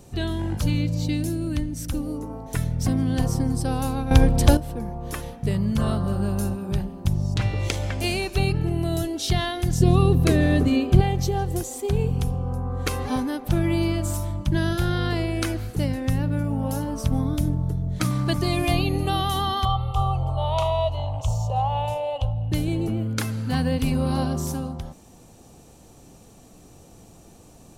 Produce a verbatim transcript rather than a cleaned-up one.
Don't teach you in school. Some lessons are tougher than all the rest. A big moon shines over the edge of the sea on the prettiest night if there ever was one. But there ain't no moonlight inside of me now that you are so